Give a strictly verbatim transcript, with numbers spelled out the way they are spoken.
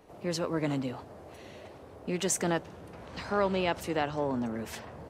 Here's what we're gonna do. You're just gonna hurl me up through that hole in the roof.